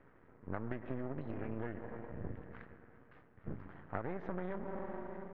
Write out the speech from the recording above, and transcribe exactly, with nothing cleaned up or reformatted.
நம்பிக்கையோடு இருங்கள். அதே சமயம்